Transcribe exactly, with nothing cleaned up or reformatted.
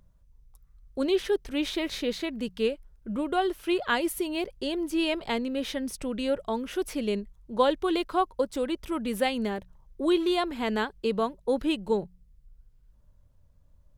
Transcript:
ঊনিশশো ত্রিশের শেষের দিকে, রুডল্ফ ফ্রি আইসিঙের এমজিএম অ্যানিমেশন স্টুডিওর অংশ ছিলেন গল্প লেখক ও চরিত্র ডিজাইনার উইলিয়াম হ্যানা এবং অভিজ্ঞ।